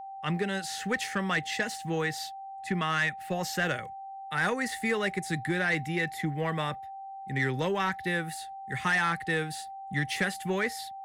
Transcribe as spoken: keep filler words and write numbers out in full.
I'm going to switch from my chest voice to my falsetto. I always feel like it's a good idea to warm up, you know, your low octaves, your high octaves, your chest voice,